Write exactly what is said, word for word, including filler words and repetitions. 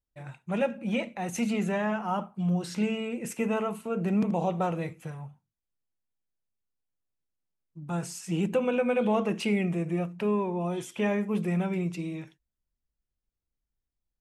मतलब ये ऐसी चीज है, आप मोस्टली इसकी तरफ दिन में बहुत बार देखते हो। बस ये तो मतलब मैंने बहुत अच्छी हिंट दे दी अब तो, और इसके आगे कुछ देना भी नहीं चाहिए।